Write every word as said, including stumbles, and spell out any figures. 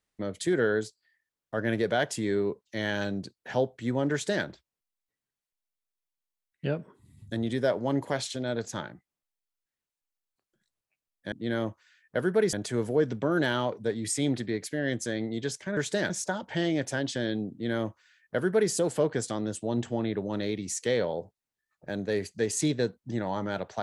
of tutors are going to get back to you and help you understand. Yep. And you do that one question at a time. And, you know, everybody's, and to avoid the burnout that you seem to be experiencing, you just kind of understand, stop paying attention. You know, everybody's so focused on this one twenty to one eighty scale, and they, they see that, you know, I'm at a plateau.